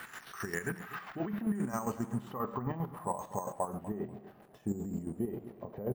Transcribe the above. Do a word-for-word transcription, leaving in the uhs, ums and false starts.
created. What we can do now is we can start bringing across our R G to the U V, okay?